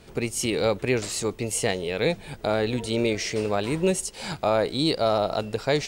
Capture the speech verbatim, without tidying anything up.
Прийти прежде всего пенсионеры, люди, имеющие инвалидность, и отдыхающие